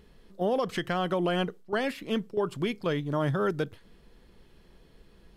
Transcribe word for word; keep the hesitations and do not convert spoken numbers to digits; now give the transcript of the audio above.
All of Chicagoland, Fresh Imports Weekly. You know, I heard that